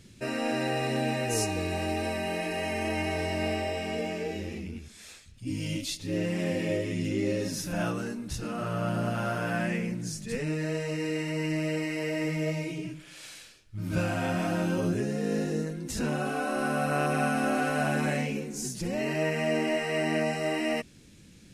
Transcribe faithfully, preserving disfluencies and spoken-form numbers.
Each day is Valentine's Day. Valentine's Day.